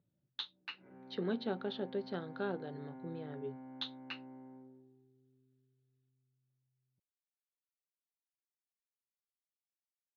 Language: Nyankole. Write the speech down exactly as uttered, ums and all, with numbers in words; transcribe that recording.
Kimwe kyakashatu ekyankaaga ni makumi abiri.